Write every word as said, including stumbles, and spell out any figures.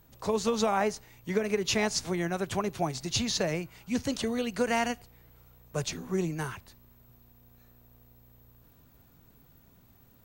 Close those eyes. You're going to get a chance for your another twenty points. Did she say, you think you're really good at it, but you're really not?